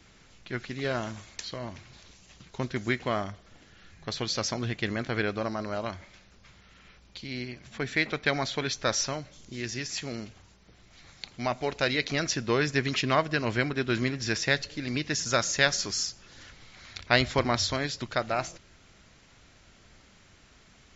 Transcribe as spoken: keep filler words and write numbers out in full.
que eu queria só contribuir com a, com a solicitação do requerimento da vereadora Manuela, que foi feita até uma solicitação e existe um, uma portaria quinhentos e dois de vinte e nove de novembro de dois mil e dezessete que limita esses acessos a informações do cadastro